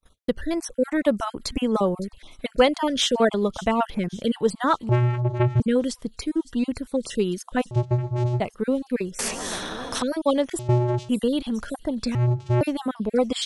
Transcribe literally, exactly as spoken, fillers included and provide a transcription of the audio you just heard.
The prince ordered a boat to be lowered and went on shore to look about him, and it was not long he noticed the two beautiful trees quite that grew in Greece. Calling one of the he bade him cut them down and carry them on board the